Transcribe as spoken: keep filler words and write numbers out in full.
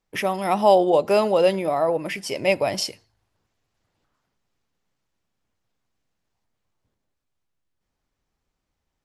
生，然后我跟我的女儿我们是姐妹关系。